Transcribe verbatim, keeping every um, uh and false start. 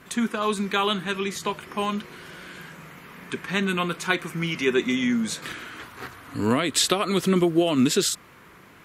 two thousand gallon heavily stocked pond, depending on the type of media that you use. Right, starting with number one. This is